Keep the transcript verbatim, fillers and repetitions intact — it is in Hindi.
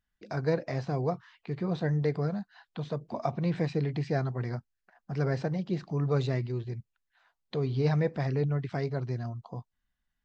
अगर ऐसा हुआ, क्योंकि वो संडे को है ना, तो सबको अपनी फैसिलिटी से आना पड़ेगा. मतलब ऐसा नहीं कि स्कूल बस जाएगी उस दिन. तो ये हमें पहले नोटिफाई कर देना उनको.